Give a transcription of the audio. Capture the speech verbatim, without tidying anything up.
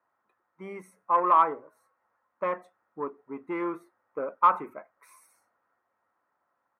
these outliers that would reduce the artifacts.